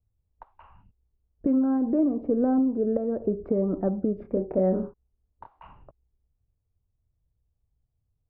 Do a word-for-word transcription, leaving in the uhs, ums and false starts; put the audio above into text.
Pingo dini cilam gilego iteng abic keken.